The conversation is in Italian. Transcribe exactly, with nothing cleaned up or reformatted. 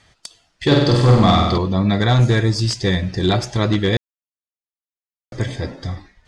Piatto formato da una grande e resistente lastra di vetro perfetta.